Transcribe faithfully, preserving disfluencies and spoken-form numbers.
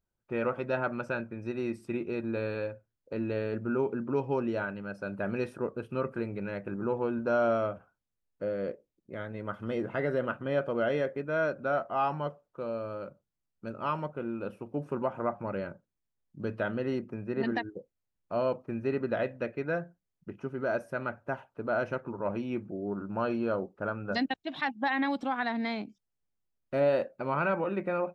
تروحي دهب مثلا، تنزلي السري ال ال- البلو البلو هول، يعني مثلا تعملي سرو- سنوركلينج هناك. البلو هول ده آه، يعني محمية، حاجة زي محمية طبيعية كده. ده أعمق آه، من أعمق الثقوب في البحر الأحمر يعني. بتعملي بتنزلي ده انت بال اه بتنزلي بالعدة كده، بتشوفي بقى السمك تحت بقى شكله رهيب، والمية والكلام ده ده. انت بتبحث بقى، ناوي تروح على هناك؟ آه ما انا بقول لك، انا